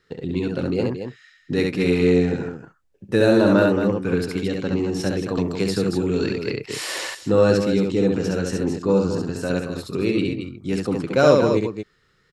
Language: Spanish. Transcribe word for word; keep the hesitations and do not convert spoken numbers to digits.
el mío también, de que te dan la mano, ¿no? Pero es que ya también sale como que ese orgullo de que, no, es que yo quiero empezar a hacer mis cosas, empezar a construir y, y es complicado porque